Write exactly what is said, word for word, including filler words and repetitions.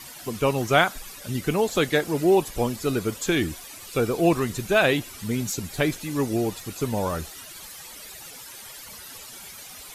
McDonald's app, and you can also get rewards points delivered too, so that ordering today means some tasty rewards for tomorrow.